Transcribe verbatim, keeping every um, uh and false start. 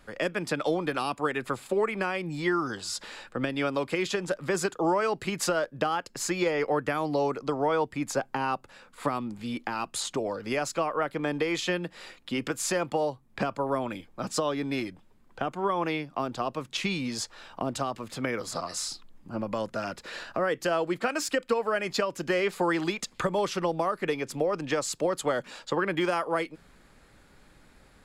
Edmonton owned and operated for forty-nine years. For menu and locations, visit royal pizza dot c a or download the Royal Pizza app from the App Store. The Escott recommendation, keep it simple, pepperoni. That's all you need. Pepperoni on top of cheese on top of tomato sauce. I'm about that. All right, uh, we've kind of skipped over N H L today for elite promotional marketing. It's more than just sportswear, so we're going to do that right now.